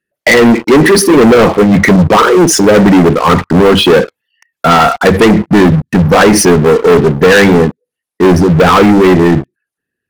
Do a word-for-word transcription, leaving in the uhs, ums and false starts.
And interesting enough, when you combine celebrity with entrepreneurship, uh, I think the divisive or, or the variant is evaluated